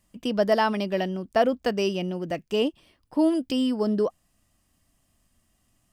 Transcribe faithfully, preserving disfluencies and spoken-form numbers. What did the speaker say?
ರೀತಿ ಬದಲಾವಣೆಗಳನ್ನು ತರುತ್ತದೆ ಎನ್ನುವುದಕ್ಕೆ ಖೂಂಟಿ ಒಂದು